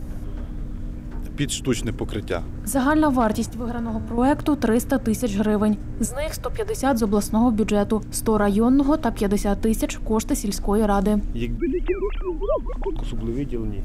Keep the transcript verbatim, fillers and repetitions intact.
під штучне покриття. Загальна вартість виграного проекту – триста тисяч гривень. З них сто п'ятдесят з обласного бюджету, сто районного та п'ятдесят тисяч – кошти сільської ради. Якби не ті гроші, були виділені.